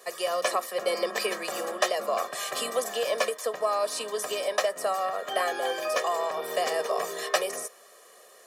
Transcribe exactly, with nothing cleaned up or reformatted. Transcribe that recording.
A girl tougher than imperial leather. He was getting bitter while she was getting better. Diamonds are forever. Miss